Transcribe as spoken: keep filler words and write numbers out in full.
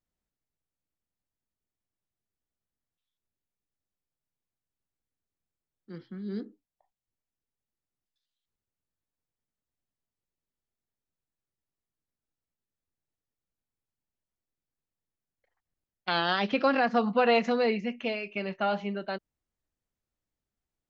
Ujú. Ah, es que con razón por eso me dices que, que no estaba haciendo tanto.